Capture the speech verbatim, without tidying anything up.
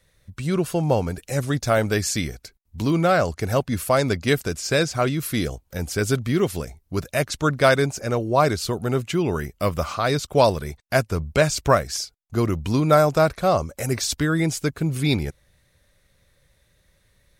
Beautiful moment every time they see it. Blue Nile can help you find the gift that says how you feel and says it beautifully, with expert guidance and a wide assortment of jewelry of the highest quality at the best price. Go to Blue Nile dot com and experience the convenience.